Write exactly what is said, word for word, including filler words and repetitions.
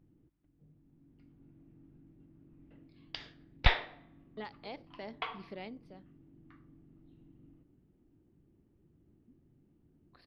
La F di Firenze?